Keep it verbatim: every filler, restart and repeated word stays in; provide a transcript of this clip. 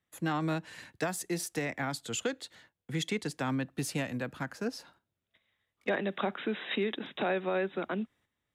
Aufnahme. Das ist der erste Schritt. Wie steht es damit bisher in der Praxis? Ja, in der Praxis fehlt es teilweise an